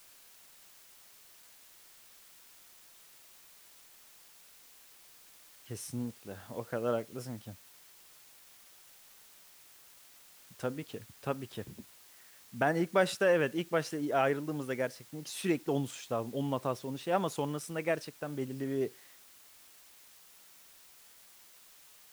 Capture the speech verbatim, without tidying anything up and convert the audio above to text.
Kesinlikle. O kadar haklısın ki. Tabii ki. Tabii ki. Ben ilk başta evet ilk başta ayrıldığımızda gerçekten ilk sürekli onu suçladım. Onun hatası onun şey ama sonrasında gerçekten belirli bir